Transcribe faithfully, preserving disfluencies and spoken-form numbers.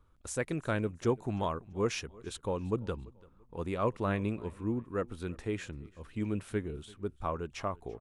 A second kind of Jokumar worship is called Muddam, or the outlining of rude representation of human figures with powdered charcoal.